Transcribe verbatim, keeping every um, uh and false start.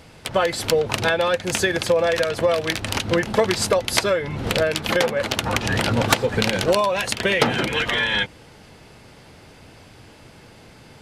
baseball, and I can see the tornado as well. We we probably stop soon and film it. Actually, I'm not stopping here. Whoa, that's big.